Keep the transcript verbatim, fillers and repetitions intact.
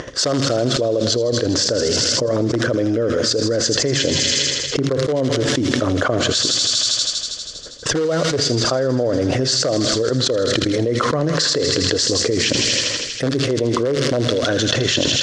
Sometimes, while absorbed in study or on becoming nervous at recitation, he performed the feat unconsciously. Throughout this entire morning, his thumbs were observed to be in a chronic state of dislocation, indicating great mental agitation.